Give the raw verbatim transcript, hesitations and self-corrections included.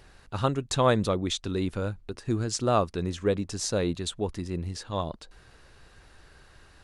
A hundred times I wished to leave her, but who has loved and is ready to say just what is in his heart?